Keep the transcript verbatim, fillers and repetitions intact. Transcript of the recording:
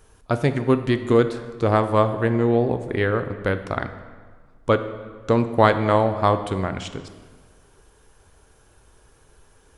I think it would be good to have a renewal of the air at bedtime, but don't quite know how to manage this.